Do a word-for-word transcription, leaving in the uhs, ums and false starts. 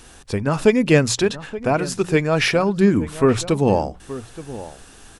Say nothing against it, that is the thing I shall do first of all.